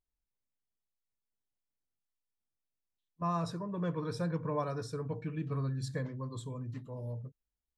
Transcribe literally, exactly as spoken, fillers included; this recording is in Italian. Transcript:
Ma secondo me potresti anche provare ad essere un po' più libero dagli schemi quando suoni, tipo